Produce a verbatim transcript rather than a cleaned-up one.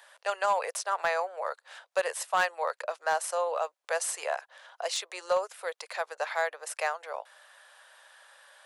No, no, it's not my own work, but it's fine work of Maso of Brescia. I should be loath for it to cover the heart of a scoundrel.